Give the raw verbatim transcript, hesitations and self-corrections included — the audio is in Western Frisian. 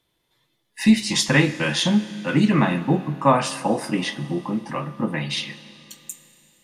Fyftjin streekbussen ride mei in bûkenkast fol Fryske boeken troch de provinsje.